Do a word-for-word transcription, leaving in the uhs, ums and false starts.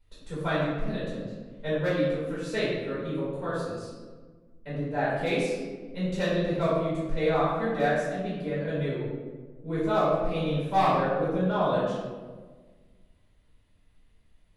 to find you penitent and ready to forsake your evil courses, and in that case, intended to help you to pay off your debts and begin anew, without paining Father with the knowledge.